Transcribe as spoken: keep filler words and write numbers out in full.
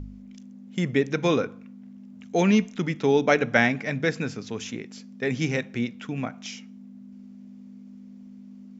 He bit the bullet, only to be told by the bank and business associates that he had paid too much.